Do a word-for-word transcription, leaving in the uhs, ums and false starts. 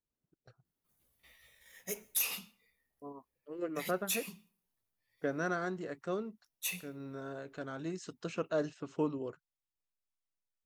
اه، اول ما فتحت كان انا عندي اكونت، كان كان عليه ستاشر الف فولور.